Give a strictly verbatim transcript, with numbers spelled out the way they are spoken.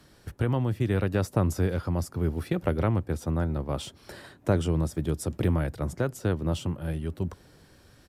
В прямом эфире радиостанции «Эхо Москвы» в Уфе программа «Персонально ваш». Также у нас ведется прямая трансляция в нашем YouTube